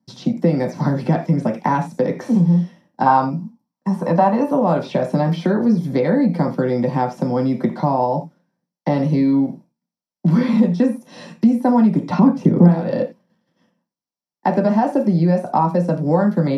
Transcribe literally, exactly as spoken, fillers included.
cheap thing. That's why we got things like Aspix. Mm-hmm. Um, that is a lot of stress. And I'm sure it was very comforting to have someone you could call and who would just be someone you could talk to about right. it. At the behest of the U S Office of War Information,